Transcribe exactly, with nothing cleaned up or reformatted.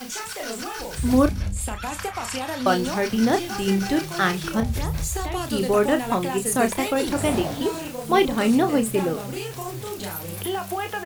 Echaste los huevos. Mur sacaste a pasear al niño. বন্ধৰ দিনত দিনটোত আঠ ঘণ্টা কীবৰ্ডত সংগীত চৰ্চা কৰি থকা দেখি মই ধন্য হৈছিলোঁ।